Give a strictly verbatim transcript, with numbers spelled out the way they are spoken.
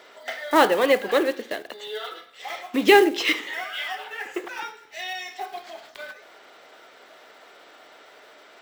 Ja, det var ner på golvet istället. Mjölk!